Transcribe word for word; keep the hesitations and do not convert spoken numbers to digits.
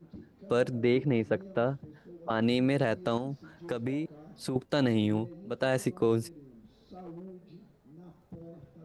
पर देख नहीं सकता, पानी में रहता हूँ, कभी सूखता नहीं हूँ। बता ऐसी कौन सी। Saúde na porta